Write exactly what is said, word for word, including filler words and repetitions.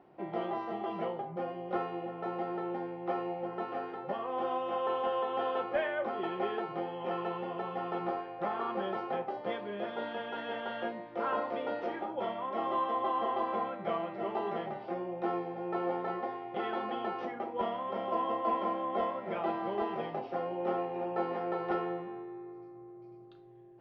we'll see no more. But there is one promise that's given. I'll meet you on God's golden shore. He'll meet you on God's golden shore.